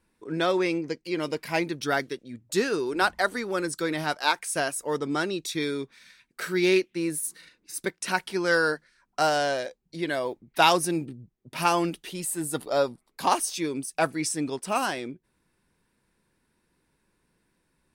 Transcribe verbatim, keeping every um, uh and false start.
knowing the, you know, the kind of drag that you do, not everyone is going to have access or the money to create these spectacular, uh, you know, thousand pound pieces of, of costumes every single time.